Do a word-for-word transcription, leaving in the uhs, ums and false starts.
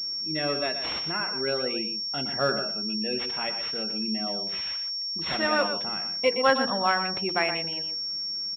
you know, that's not really unheard of. I mean, those types of emails come so out all the time. It wasn't alarming to you by any means.